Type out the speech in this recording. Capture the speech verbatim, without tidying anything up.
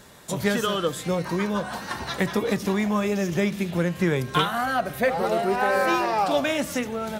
Confianza. No, estuvimos, estu, estuvimos ahí en el dating cuarenta y veinte. Ah, perfecto. Ah, Cinco meses, weón.